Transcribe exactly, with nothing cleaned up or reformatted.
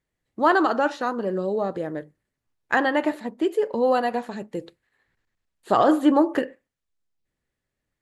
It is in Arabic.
وانا ما اقدرش اعمل اللي هو بيعمله. انا ناجح في حتتي وهو ناجح في حتته. فقصدي ممكن